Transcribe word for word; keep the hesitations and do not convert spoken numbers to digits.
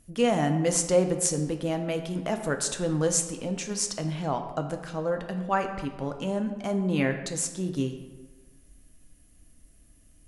Again, Miss Davidson began making efforts to enlist the interest and help of the colored and white people in and near Tuskegee.